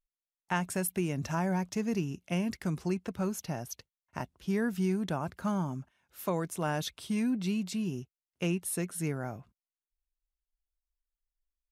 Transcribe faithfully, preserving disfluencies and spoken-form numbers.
Access the entire activity and complete the post-test at peerview.com forward slash QGG860.